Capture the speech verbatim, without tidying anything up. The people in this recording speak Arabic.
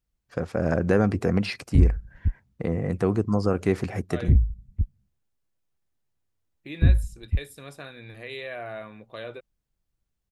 ف- فده ما بيتعملش كتير. إيه، انت وجهة نظرك ايه في الحتة دي؟ ايوه، في ناس بتحس مثلا ان هي مقيده